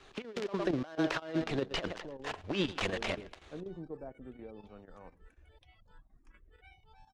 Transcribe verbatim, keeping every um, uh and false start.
Here is something mankind can attempt. We can attempt. And you can go back and do the other ones on your own.